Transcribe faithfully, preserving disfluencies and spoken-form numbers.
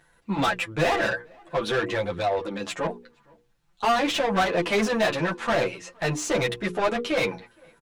Much better, observed young Avello the minstrel. I shall write a canzonet in her praise, and sing it before the king.